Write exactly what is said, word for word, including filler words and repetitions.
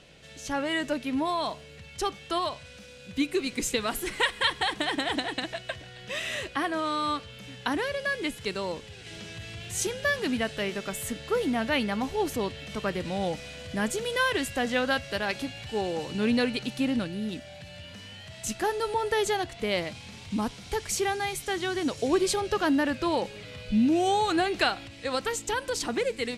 喋る時もちょっとビクビクしてますあのー、あるあるなんですけど、新番組だったりとかすっごい長い生放送とかでも馴染みのあるスタジオだったら結構ノリノリでいけるのに、時間の問題じゃなくて全く知らないスタジオでのオーディションとかになると、もうなんかえ私ちゃんと喋れてる